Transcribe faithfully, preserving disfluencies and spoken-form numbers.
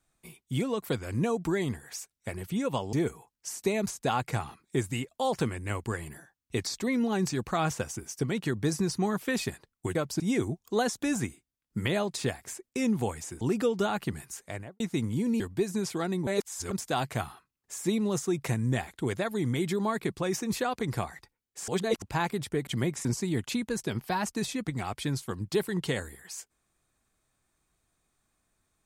You look for the no-brainers, and if you have a do, Stamps dot com is the ultimate no-brainer. It streamlines your processes to make your business more efficient, which helps you less busy. Mail checks, invoices, legal documents, and everything you need your business running with Stamps dot com. Seamlessly connect with every major marketplace and shopping cart. Package picture makes and see your cheapest and fastest shipping options from different carriers.